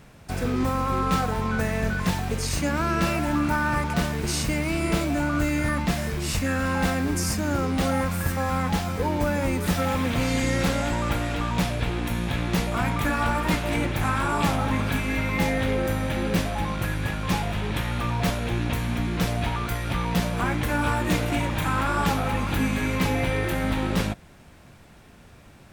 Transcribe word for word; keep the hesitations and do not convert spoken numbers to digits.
The modern man, it's shining like a chandelier, shining somewhere far away from here. I gotta get out of here. I gotta get out of here.